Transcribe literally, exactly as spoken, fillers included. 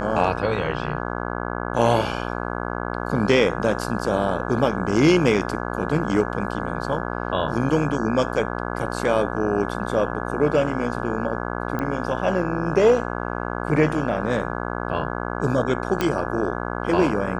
아, 당연히 알지. 아, 근데 나 진짜 음악 매일매일 듣거든, 이어폰 끼면서. 어. 운동도 음악 가- 같이 하고, 진짜 뭐 걸어 다니면서도 음악 들으면서 하는데, 그래도 나는 어. 음악을 포기하고 어. 해외여행을